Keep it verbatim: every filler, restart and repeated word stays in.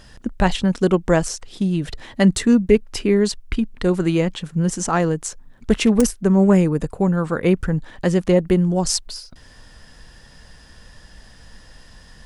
The passionate little breast heaved, and two big tears peeped over the edge of Melissa's eyelids, but she whisked them away with the corner of her apron as if they had been wasps.